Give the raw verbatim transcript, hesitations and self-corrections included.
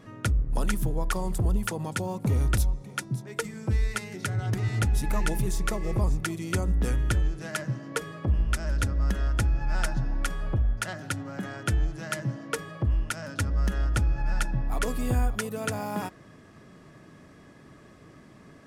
Money for account, money for my pocket. Make you wish I be. She can't go face, she can't go bank, be the anthem. I book you up me dollar.